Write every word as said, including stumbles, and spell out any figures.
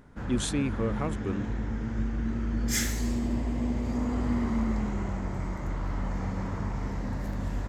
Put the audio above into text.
You see, her husband...